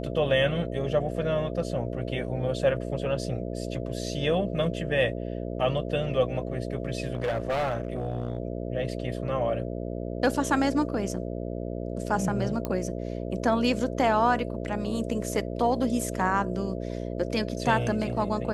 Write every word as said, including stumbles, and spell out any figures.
eu tô lendo, eu já vou fazer uma anotação, porque o meu cérebro funciona assim, tipo, se eu não tiver anotando alguma coisa que eu preciso gravar, eu já esqueço na hora. Eu faço a mesma coisa. Eu faço uhum. a mesma coisa. Então, livro teórico, pra mim, tem que ser todo riscado. Eu tenho que estar também sim, com alguma sim. coisa